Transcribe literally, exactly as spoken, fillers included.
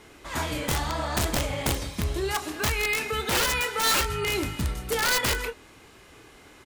الحبيب غايب عني